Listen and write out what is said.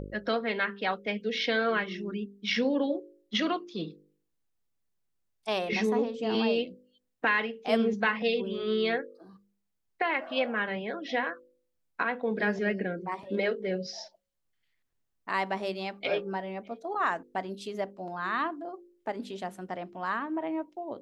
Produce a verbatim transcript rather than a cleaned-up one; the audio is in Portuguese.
Eu estou vendo aqui Alter do Chão, a Juri, Juru, Juruti. É, nessa Juruti, região aí. Paritins, é muito Barreirinha. bonito. Tá, aqui é Maranhão já? Ai, como o Brasil é Hum, grande. Barre... Meu Deus. Ai, Barreirinha, é- É, Maranhão é pro outro lado. Parintins é para um lado, Parintins já Santarém é para um lado, Maranhão é pro outro.